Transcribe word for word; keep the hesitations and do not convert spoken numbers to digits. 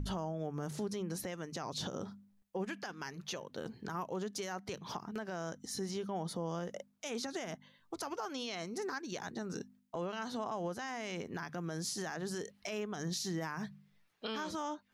从我们附近的 seven 叫车，我就等蛮久的，然后我就接到电话，那个司机跟我说：“哎、欸，小姐，我找不到你耶，你在哪里啊？”这样子，我就跟他说：“哦，我在哪个门市啊？就是 A 门市啊。嗯”他说：“